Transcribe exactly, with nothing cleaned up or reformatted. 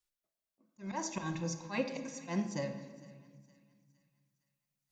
The restaurant was quite expensive.